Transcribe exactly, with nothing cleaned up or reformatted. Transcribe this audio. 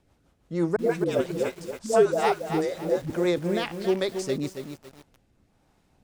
You regulate it so that the degree of natural mixing is